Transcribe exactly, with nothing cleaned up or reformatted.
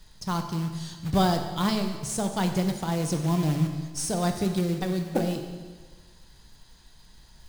talking, but I self-identify as a woman, so I figured I would wait